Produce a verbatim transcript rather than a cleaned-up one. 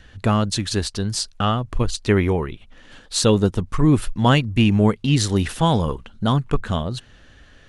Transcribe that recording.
God's existence a posteriori, so that the proof might be more easily followed, not because